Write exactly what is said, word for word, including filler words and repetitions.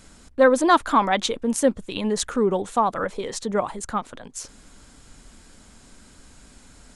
There was enough comradeship and sympathy in this crude old father of his to draw his confidence.